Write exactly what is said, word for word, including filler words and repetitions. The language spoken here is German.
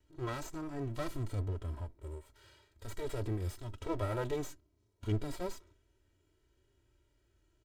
Maßnahmen ein Waffenverbot am Hauptbahnhof. Das gilt seit dem ersten Oktober. Allerdings, bringt das was?